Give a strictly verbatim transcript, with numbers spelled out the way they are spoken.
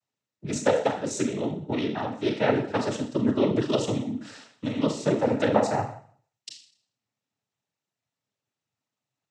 يستفتح بس اليوم وينام في كارثة خمسة ستة نظام بيخلصوا من من نص ثلاث أرباع ساعة.